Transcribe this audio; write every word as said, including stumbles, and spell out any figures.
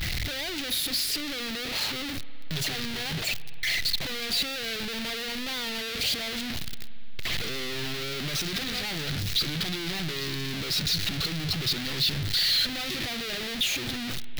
Ouais, je souscris beaucoup. Ça me botte. Parce que le moyennement avec la vie. Euh, bah ça dépend des gens, ouais. Ça dépend des gens, mais bah, c'est ton cas, du coup, bah ça me vient aussi. Moi, je parle de la même chose.